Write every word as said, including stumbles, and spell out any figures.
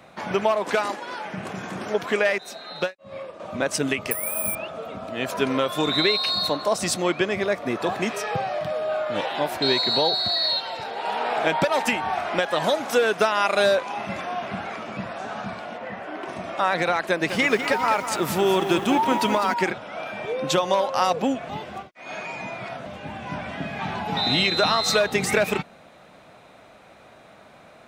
De Marokkaan opgeleid bij... met zijn linker. Hij heeft hem vorige week fantastisch mooi binnengelegd. Nee, toch niet. Nee, afgeweken bal. En penalty met de hand uh, daar uh, aangeraakt. En de gele kaart voor de doelpuntenmaker Jamal Abou. Hier de aansluitingstreffer.